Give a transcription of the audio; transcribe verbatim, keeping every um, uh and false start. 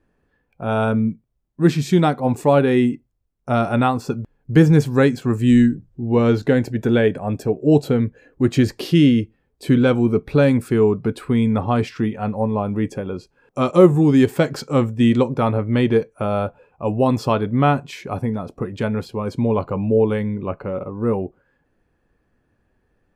Um, Rishi Sunak on Friday uh, announced that business rates review was going to be delayed until autumn, which is key to level the playing field between the high street and online retailers. Uh, overall, the effects of the lockdown have made it uh, a one-sided match. I think that's pretty generous. Well, it's more like a mauling, like a, a real